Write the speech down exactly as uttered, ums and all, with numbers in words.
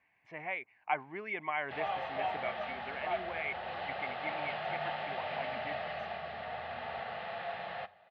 say, hey, I really admire this, this, and this about you. Is there any way you can give me a tip or two on how you did this?